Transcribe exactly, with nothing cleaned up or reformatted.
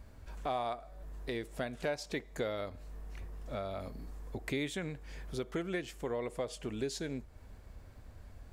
Uh, a fantastic uh, uh, occasion. It was a privilege for all of us to listen